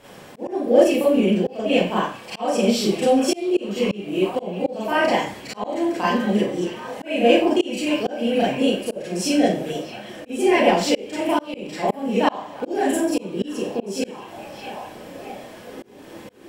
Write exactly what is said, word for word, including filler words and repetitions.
无论国际风云如何变化，朝鲜始终坚定致力于巩固和发展朝中传统友谊，为维护地区和平稳定做出新的努力。李进泰表示，中方愿与朝方一道，不断增进理解互信。